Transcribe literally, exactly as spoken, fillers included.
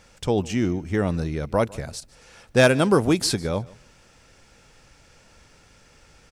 told you here on the uh, broadcast that a number of weeks ago,